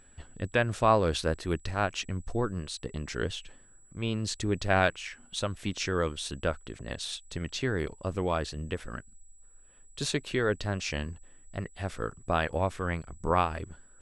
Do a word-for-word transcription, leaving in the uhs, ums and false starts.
It then follows that to attach importance to interest means to attach some feature of seductiveness to material otherwise indifferent. To secure attention and effort by offering a bribe